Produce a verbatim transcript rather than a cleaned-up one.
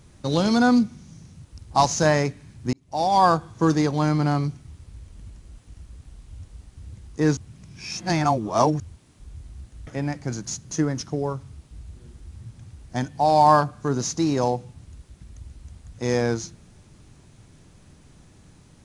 Aluminum, I'll say the R for the aluminum is, you know, isn't it? Because it's two inch core. And R for the steel is